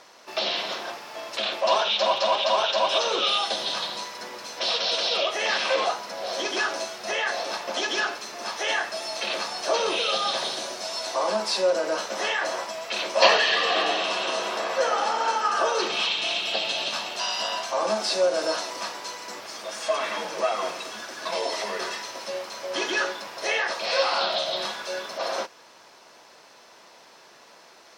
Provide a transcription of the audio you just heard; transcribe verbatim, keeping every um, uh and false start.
アマチュアだな。アマチュアだな。